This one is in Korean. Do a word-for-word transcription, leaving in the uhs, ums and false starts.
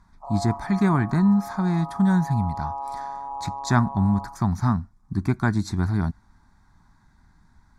이제 팔 개월 된 사회 초년생입니다. 직장 업무 특성상 늦게까지 집에서 연